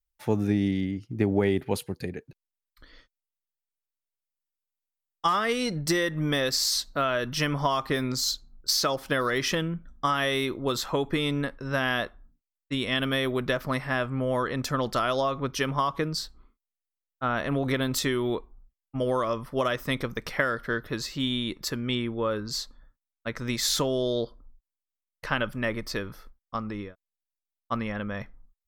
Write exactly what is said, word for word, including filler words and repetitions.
for the the way it was portrayed. I did miss uh, Jim Hawkins' self-narration. I was hoping that the anime would definitely have more internal dialogue with Jim Hawkins. Uh, and we'll get into more of what I think of the character, because he, to me, was like the sole kind of negative on the uh, on the anime.